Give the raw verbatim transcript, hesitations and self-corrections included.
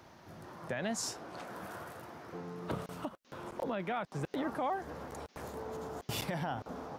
Dennis? Oh my gosh, is that your car? Yeah.